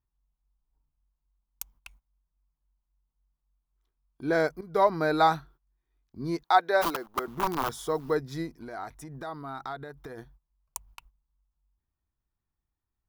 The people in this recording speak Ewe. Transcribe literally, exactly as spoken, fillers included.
Le ŋdɔ me la, nyi aɖe le gbe ɖum le sɔgbe dzi le ati dama aɖe te.